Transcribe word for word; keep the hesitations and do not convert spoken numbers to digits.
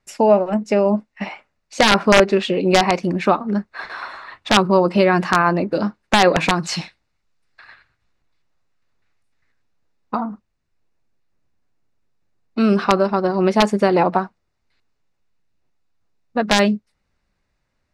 错了，就唉，下坡就是应该还挺爽的，上坡我可以让他那个带我上去。啊，嗯，好的好的，我们下次再聊吧，拜拜。